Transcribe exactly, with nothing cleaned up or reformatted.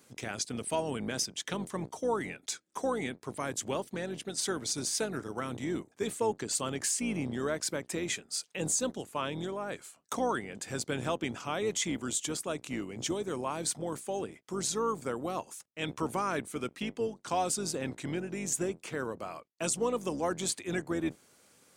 Cast in the following message come from Corient. Corient provides wealth management services centered around you. They focus on exceeding your expectations and simplifying your life. Corient has been helping high achievers just like you enjoy their lives more fully, preserve their wealth, and provide for the people, causes, and communities they care about. As one of the largest integrated